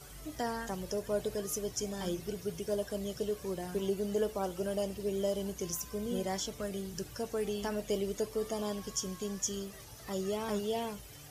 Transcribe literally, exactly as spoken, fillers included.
ఇంకా తమతో పాటు కలిసి వచ్చిన ఐదుగురు బుద్ధి గల కన్యకలు కూడా పెళ్లి విందులో పాల్గొనడానికి వెళ్లారని తెలుసుకుని నిరాశపడి దుఃఖపడి తమ తెలివి తక్కువతనానికి చింతించి అయ్యా అయ్యా